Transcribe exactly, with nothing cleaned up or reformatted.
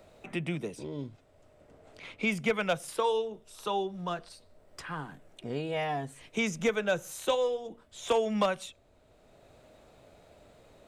to do this. Mm. He's given us so, so much time. Yes. He's given us so, so much